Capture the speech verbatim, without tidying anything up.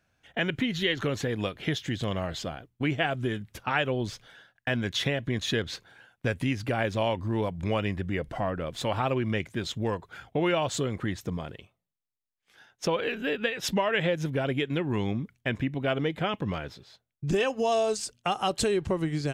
And the P G A is going to say, look, history's on our side. We have the titles and the championships that these guys all grew up wanting to be a part of. So how do we make this work? Well, we also increase the money. So they, they, smarter heads have got to get in the room, and people got to make compromises. There was, I'll tell you a perfect example.